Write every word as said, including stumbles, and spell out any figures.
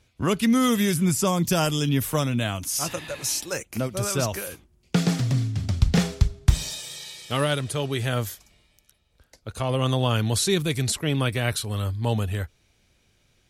Rookie move using the song title in your front announce. I thought that was slick. Note to self. That was good. All right, I'm told we have a caller on the line. We'll see if they can scream like Axl in a moment here.